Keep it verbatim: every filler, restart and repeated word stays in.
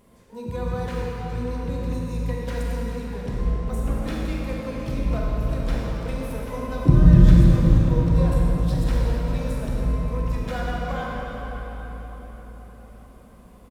Не говори и не выгляди как Джастин Бибер. Посмотрите, какой киборг, призрак. Он давно из жизни выбыл без жизненных признаков. Крутит барабан.